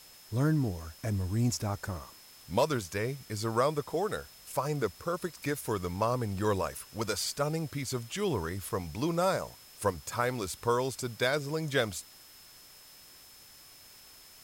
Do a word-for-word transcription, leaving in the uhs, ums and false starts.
Learn more at marines dot com. Mother's Day is around the corner. Find the perfect gift for the mom in your life with a stunning piece of jewelry from Blue Nile. From timeless pearls to dazzling gems.